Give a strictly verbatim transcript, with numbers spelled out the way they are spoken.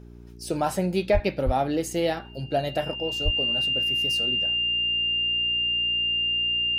Su masa indica que probable sea un planeta rocoso con una superficie sólida.